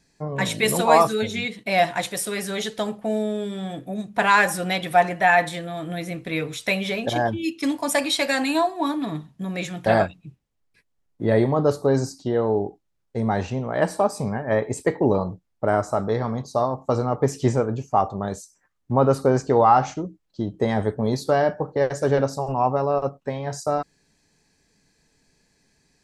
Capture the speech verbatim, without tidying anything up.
As Hum, não pessoas gostam. hoje, é, as pessoas hoje estão com um prazo, né, de validade no- nos empregos. Tem gente É, que, que não consegue chegar nem a um ano no mesmo é. trabalho. E aí uma das coisas que eu imagino é só assim, né? É especulando, para saber realmente só fazendo uma pesquisa de fato, mas uma das coisas que eu acho que tem a ver com isso é porque essa geração nova ela tem essa